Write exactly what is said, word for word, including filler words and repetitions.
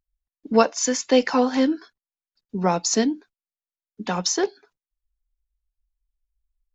What's this they call him? Robson? Dobson?